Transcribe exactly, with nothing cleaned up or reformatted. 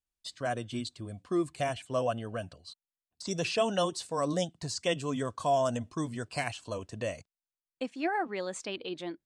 Strategies to improve cash flow on your rentals. See the show notes for a link to schedule your call and improve your cash flow today. If you're a real estate agent